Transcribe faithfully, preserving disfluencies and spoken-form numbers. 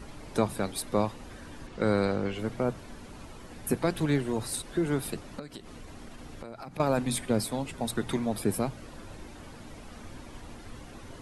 J'adore faire du sport. Euh, je vais pas. C'est pas tous les jours ce que je fais. Ok. Euh, à part la musculation, je pense que tout le monde fait ça.